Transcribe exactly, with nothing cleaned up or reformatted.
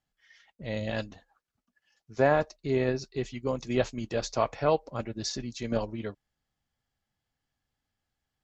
And that is if you go into the F M E Desktop Help under the City Gmail Reader